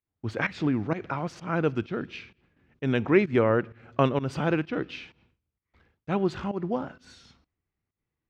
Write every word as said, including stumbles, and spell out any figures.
was actually right outside of the church, in the graveyard on, on the side of the church. That was how it was.